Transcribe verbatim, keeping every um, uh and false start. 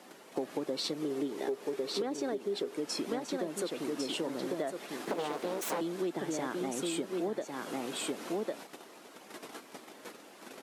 活泼的生命力呢？我们要先来听一首歌曲，那这段作品也是我们的特别来宾为大家来选播的，来选播的。